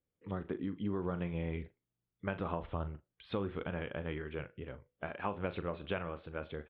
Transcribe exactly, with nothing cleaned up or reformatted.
Mark, that you, you were running a mental health fund solely for, and I, I know you're a, you know, a health investor, but also generalist investor.